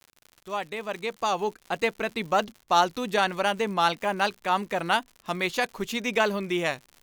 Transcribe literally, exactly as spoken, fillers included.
ਤੁਹਾਡੇ ਵਰਗੇ ਭਾਵੁਕ ਅਤੇ ਪ੍ਰਤੀਬੱਧ ਪਾਲਤੂ ਜਾਨਵਰਾਂ ਦੇ ਮਾਲਕਾਂ ਨਾਲ ਕੰਮ ਕਰਨਾ ਹਮੇਸ਼ਾ ਖੁਸ਼ੀ ਦੀ ਗੱਲ ਹੁੰਦੀ ਹੈ।